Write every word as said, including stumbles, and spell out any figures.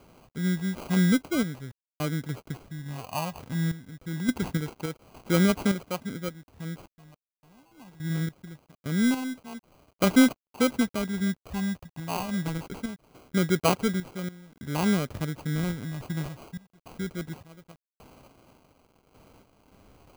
irgendwie vermitteln sich eigentlich Gefühle, auch im, im politischen Diskurs. Wir haben jetzt schon gesprochen über die Transformation, also wie man Gefühle verändern kann. Lass uns kurz noch bei diesem Punkt bleiben, weil das ist ja eine Debatte, die schon lange traditionell in der Philosophie geführt wird, die Frage,